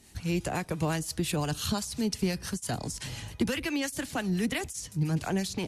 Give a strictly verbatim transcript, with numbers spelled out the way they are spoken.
het ek 'n baie spesiale gas met wie ek gesels. Die burgemeester van Lourdes, niemand anders nie